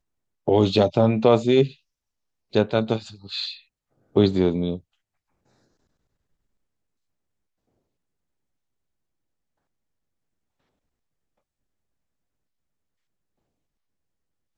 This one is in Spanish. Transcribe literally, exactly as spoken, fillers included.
Uy, ya tanto así, ya tanto así. Uy, uy, Dios mío.